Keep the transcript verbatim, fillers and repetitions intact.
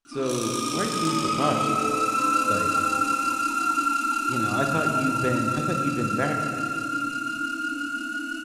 So where did you the party? Like, you know, I thought you've been, I thought you've been back.